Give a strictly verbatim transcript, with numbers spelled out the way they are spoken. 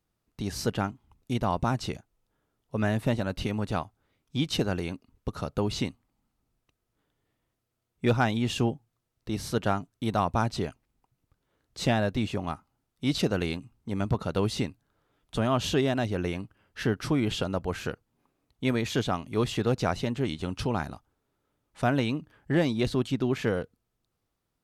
第四章一到八节，我们分享的题目叫一切的灵不可都信。约翰一书第四章一到八节，亲爱的弟兄啊，一切的灵你们不可都信，总要试验那些灵是出于神的不是，因为世上有许多假先知已经出来了。凡灵认耶稣基督是